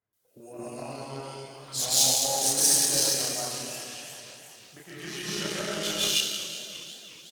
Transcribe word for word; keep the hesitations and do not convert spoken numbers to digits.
One small step